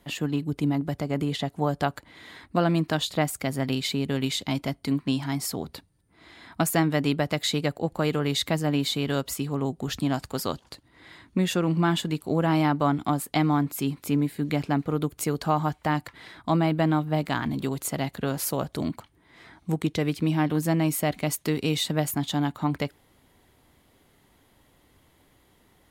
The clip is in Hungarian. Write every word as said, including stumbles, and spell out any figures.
első légúti megbetegedések voltak, valamint a stressz kezeléséről is ejtettünk néhány szót. A szenvedélybetegségek okairól és kezeléséről pszichológus nyilatkozott. Műsorunk második órájában az Emanci című független produkciót hallhatták, amelyben a vegán gyógyszerekről szóltunk. Vukicevics Mihajló zenei szerkesztő és Vesna Csanak hangtek